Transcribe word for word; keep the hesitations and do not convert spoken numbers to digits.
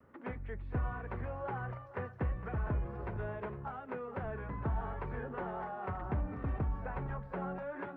Bükük şarkılar ses etmez, susarım anılarım hatıra. Sen yoksan ölüm